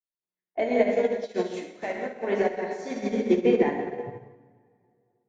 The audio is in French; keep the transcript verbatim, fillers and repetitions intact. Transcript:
Elle est la juridiction suprême pour les affaires civiles et pénales.